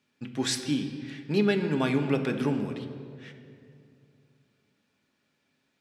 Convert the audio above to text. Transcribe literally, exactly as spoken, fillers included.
În pustii, nimeni nu mai umblă pe drumuri.